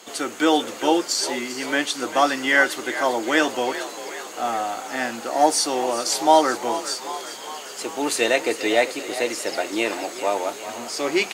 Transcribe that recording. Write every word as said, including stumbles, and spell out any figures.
To build boats, he, he mentioned the baleiniere, it's what they call a whale boat, uh, and also uh, smaller boats. C'est pour cela que tu as qui kusali sa baleiniere mokwawa. So he